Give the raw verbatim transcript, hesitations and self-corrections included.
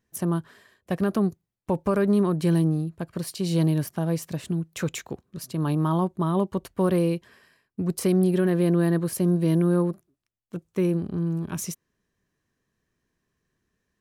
tak na tom poporodním oddělení pak prostě ženy dostávají strašnou čočku. Prostě mají málo, málo podpory, buď se jim nikdo nevěnuje, nebo se jim věnujou ty mm, asi